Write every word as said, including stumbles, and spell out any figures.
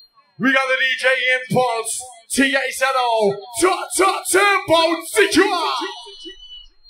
We got the D J Impulse, T A Z O, Turbo Secure.